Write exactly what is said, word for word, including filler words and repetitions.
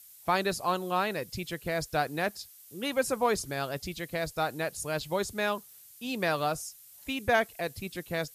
Find us online at teacher cast dot net. Leave us a voicemail at teacher cast dot net slash voicemail. Email us feedback at teacher cast